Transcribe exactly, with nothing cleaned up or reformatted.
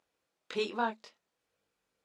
p-vagt